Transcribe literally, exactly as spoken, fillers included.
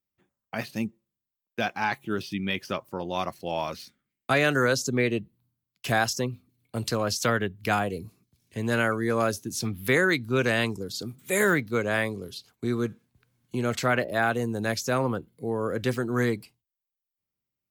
I think that accuracy makes up for a lot of flaws. I underestimated casting until I started guiding. And then I realized that some very good anglers, some very good anglers, we would, you know, try to add in the next element or a different rig.